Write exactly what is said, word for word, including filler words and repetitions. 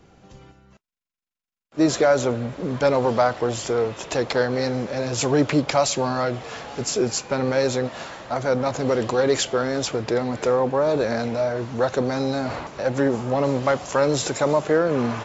These guys have bent over backwards to, to take care of me, and, and as a repeat customer, I, it's, it's been amazing. I've had nothing but a great experience with dealing with Thoroughbred, and I recommend uh, every one of my friends to come up here and